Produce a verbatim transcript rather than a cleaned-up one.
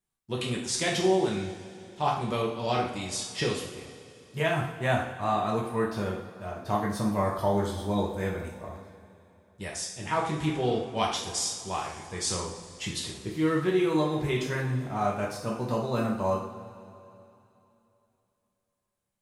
looking at the schedule and talking about a lot of these shows with you. Yeah, yeah. Uh, I look forward to uh, talking to some of our callers as well if they have any thoughts. Yes. And how can people watch this live if they so choose to? If you're a video level patron, uh, that's double double and above.